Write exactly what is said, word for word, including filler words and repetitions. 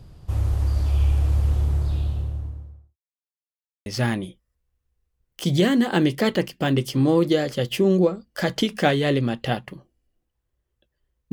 Mezani. Kijana amekata kipande kimoja cha chungwa katika yale matatu.